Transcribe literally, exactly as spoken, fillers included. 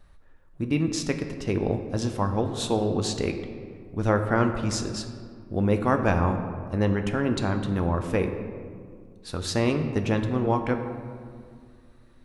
We didn't stick at the table as if our whole soul was staked. With our crown pieces, we'll make our bow and then return in time to know our fate." So saying, the gentleman walked up